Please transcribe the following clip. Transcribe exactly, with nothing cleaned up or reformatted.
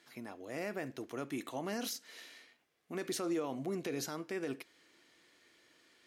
página web, en tu propio e-commerce. Un episodio muy interesante del que